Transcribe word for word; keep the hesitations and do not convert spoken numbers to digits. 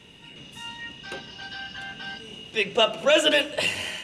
Big Papa President.